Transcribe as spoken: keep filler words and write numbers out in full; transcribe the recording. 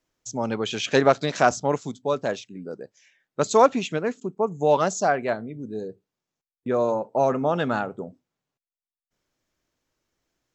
خصمانه باشه. خیلی وقت این خصم‌ها رو فوتبال تشکیل داده و سوال پیش میاد فوتبال واقعا سرگرمی بوده یا آرمان مردم؟